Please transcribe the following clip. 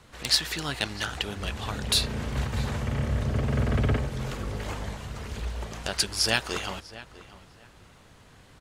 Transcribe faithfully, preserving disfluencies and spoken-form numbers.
Makes me feel like I'm not doing my part. That's exactly how exactly how